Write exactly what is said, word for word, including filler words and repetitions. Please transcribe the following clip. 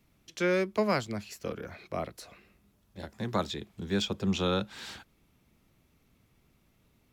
Czy poważna historia, bardzo. Jak najbardziej. Wiesz o tym, że